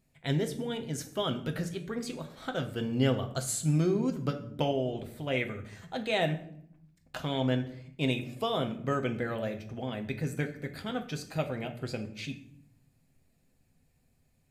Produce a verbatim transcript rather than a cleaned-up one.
And this wine is fun because it brings you a lot of vanilla, a smooth but bold flavor. Again, common in a fun bourbon barrel-aged wine because they're, they're kind of just covering up for some cheap